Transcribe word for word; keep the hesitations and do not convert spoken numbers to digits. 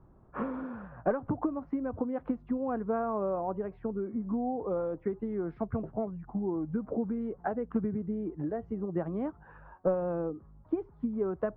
Alors pour commencer, ma première question, elle va euh, en direction de Hugo. Euh, tu as été euh, champion de France du coup euh, de Pro B avec le B B D la saison dernière. Euh, Qu'est-ce qui euh, t'a